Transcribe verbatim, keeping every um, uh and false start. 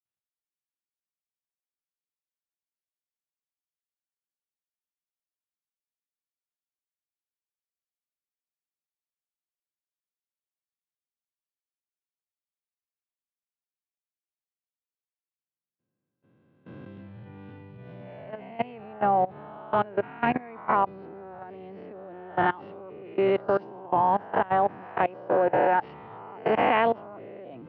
know, one of the primary problems we run into when we went out is, first of all, saddle height, whether that's the saddle shifting.